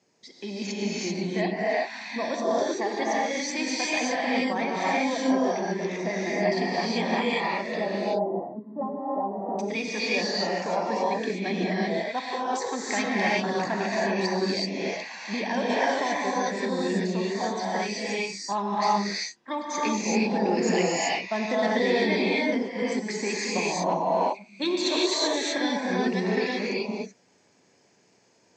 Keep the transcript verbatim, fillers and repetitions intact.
Evidente. Ma o salta sempre se sta tagliando poi la città che stresso si è opposite che maniera la sconcagliare la famiglia die ouders soms van stress, angst, trots en hopeloosheid, want hulle wil net sukses behaal. En soms hulle verantwoordelikheid